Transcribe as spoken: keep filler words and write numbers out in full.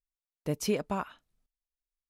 Daterbar